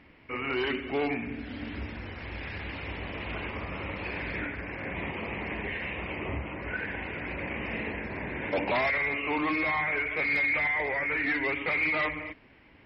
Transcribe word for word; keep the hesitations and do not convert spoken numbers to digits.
عليكم وقال رسول الله صلى الله عليه وسلم